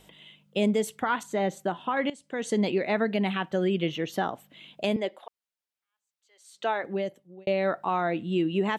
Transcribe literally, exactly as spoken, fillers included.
In this process, the hardest person that you're ever going to have to lead is yourself. And the question has to start with, where are you? You have